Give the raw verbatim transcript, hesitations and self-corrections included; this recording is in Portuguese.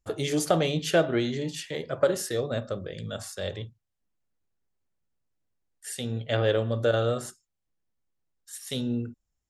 E justamente a Bridget apareceu, né, também na série. Sim, ela era uma das. Sim,